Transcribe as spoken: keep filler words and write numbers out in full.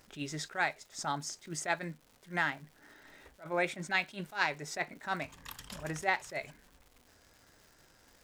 Jesus Christ. Psalms two seven through nine. Revelations nineteen five, the second coming. What does that say?